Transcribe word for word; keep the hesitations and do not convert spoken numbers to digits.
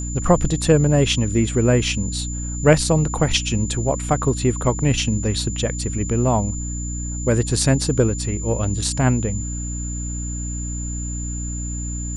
The proper determination of these relations rests on the question to what faculty of cognition they subjectively belong, whether to sensibility or understanding.